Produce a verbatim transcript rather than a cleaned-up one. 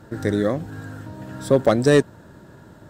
தெரியும். ஸோ பஞ்சாயத்து